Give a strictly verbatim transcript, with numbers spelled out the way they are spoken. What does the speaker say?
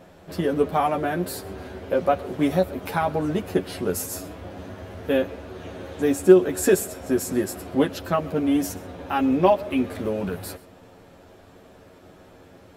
here in the Parliament, uh, but we have a carbon leakage list. Uh, they still exist, this list, which companies are not included.